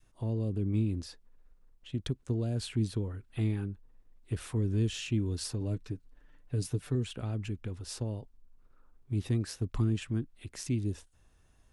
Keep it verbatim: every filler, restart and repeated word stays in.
all other means. She took the last resort, and, if for this she was selected as the first object of assault, methinks the punishment exceedeth